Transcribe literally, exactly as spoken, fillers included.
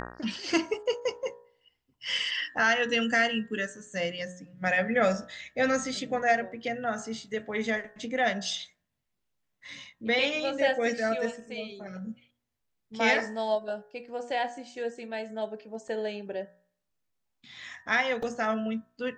Ah, eu tenho um carinho por essa série, assim, maravilhosa. Eu não assisti quando eu era pequena, não. Assisti depois já de grande. E o que que Bem você depois dela assistiu ter sido assim, lançada. mais Quê? nova? O que que você assistiu assim mais nova que você lembra? Ah, eu gostava muito